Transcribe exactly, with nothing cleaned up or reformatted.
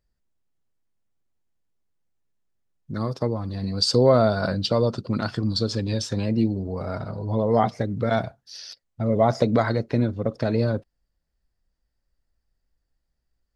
اه طبعا يعني، بس هو ان شاء الله تكون اخر مسلسل ليها السنه دي، و- وهبعت لك بقى، هبعت لك بقى حاجات تانية اتفرجت عليها.